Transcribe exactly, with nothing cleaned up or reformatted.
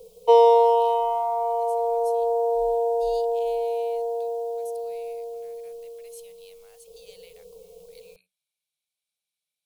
pues tuve una gran depresión y demás, y él era como el